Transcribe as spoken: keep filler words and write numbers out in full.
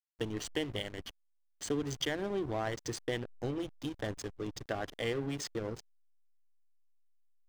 than your spin damage, so it is generally wise to spin only defensively to dodge AoE skills